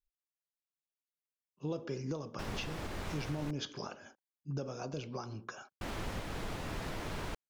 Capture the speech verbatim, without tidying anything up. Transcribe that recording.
La pell de la panxa és molt més clara, de vegades blanca.